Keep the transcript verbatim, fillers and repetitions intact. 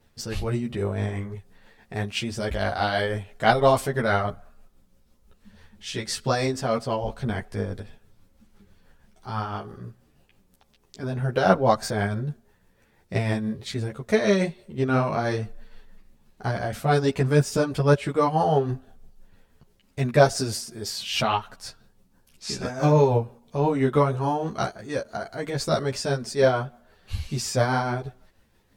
He's like, what are you doing? And she's like, I, I got it all figured out. She explains how it's all connected. Um, and then her dad walks in, and she's like, okay, you know, I, I, I finally convinced them to let you go home. And Gus is, is shocked. He's like, oh, oh, you're going home? I, yeah, I, I guess that makes sense. Yeah. He's sad.